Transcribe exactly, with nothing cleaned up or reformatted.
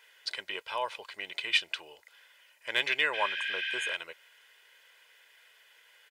This can be a powerful communication tool. An engineer wanted to make this animation